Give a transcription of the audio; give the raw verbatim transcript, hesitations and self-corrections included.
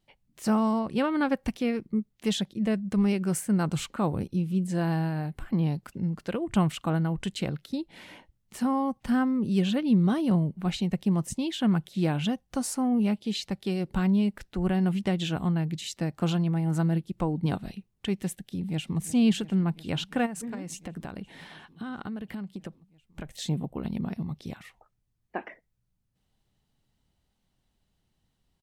To ja mam nawet takie, wiesz, jak idę do mojego syna do szkoły i widzę panie, które uczą w szkole, nauczycielki, to tam, jeżeli mają właśnie takie mocniejsze makijaże, to są jakieś takie panie, które no widać, że one gdzieś te korzenie mają z Ameryki Południowej. Czyli to jest taki, wiesz, mocniejszy ten makijaż, kreska jest i tak dalej. A Amerykanki to praktycznie w ogóle nie mają makijażu. Tak.